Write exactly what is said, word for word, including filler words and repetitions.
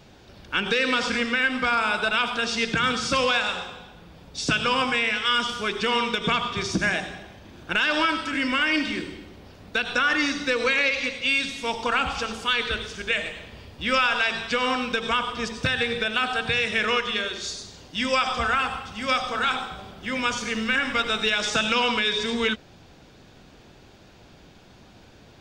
And they must remember that after she done so well, Salome asked for John the Baptist's head. And I want to remind you that that is the way it is for corruption fighters today. You are like John the Baptist telling the latter-day Herodians, you are corrupt, you are corrupt. You must remember that there are Salomes who will